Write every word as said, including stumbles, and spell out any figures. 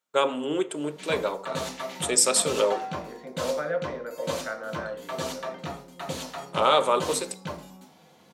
Tá muito, muito legal, cara. Sensacional. Então vale a pena colocar na, na agenda. Ah, vale com certeza.